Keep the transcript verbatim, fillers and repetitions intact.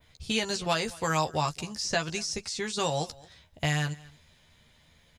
He and his wife were out walking, seventy-six years old, and